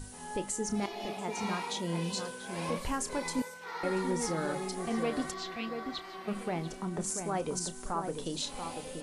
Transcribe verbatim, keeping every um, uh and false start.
Fix's method has not changed, but Passepartout is very reserved and ready to strike her friend on the slightest provocation.